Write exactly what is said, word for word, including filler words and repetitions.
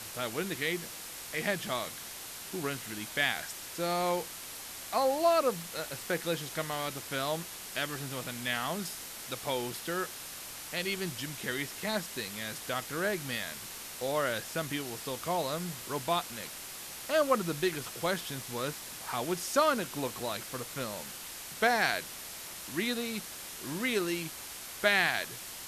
That would indicate a hedgehog who runs really fast. So, a lot of uh, speculations come out about the film ever since it was announced, the poster, and even Jim Carrey's casting as Doctor Eggman, or as some people will still call him, Robotnik. And one of the biggest questions was, how would Sonic look like for the film? Bad. Really, really bad.